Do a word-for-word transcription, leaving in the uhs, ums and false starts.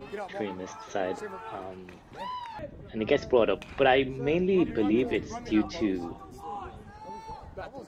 extremist side, um, and it gets brought up, but I mainly believe it's due to